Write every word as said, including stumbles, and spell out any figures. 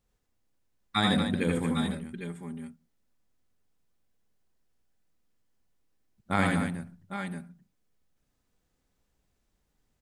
Aynen playoff oynuyor. Playoff oynuyor. Aynen. Aynen. Aynen.